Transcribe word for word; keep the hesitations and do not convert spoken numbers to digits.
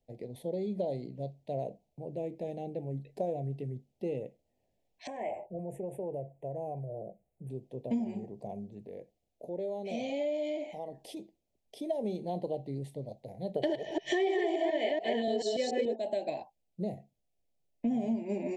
だけど、それ以外だったら、もう大体何でも一回は見てみて、はい。面白そうだったら、もうずっと多分見るうんうん。感じで。これはへね、あえ。の、き、木南なんとかっていう人だったよね、確か。はいはいはい。あの、主役の方が。ね。うんうんあ、うん